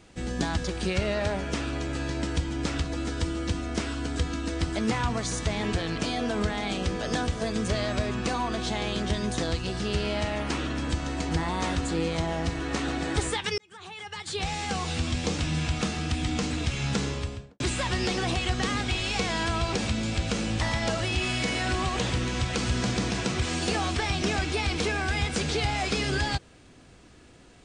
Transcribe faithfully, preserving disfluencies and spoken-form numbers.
not to care. And now we're standing in the rain, but nothing's ever gonna change until you hear, my dear, the seven things I hate about you. The seven things I hate about you. Oh, you. Your vain, your games, you're insecure, you love